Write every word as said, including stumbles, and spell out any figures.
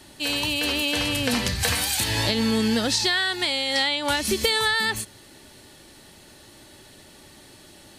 El mundo ya me da igual si te vas.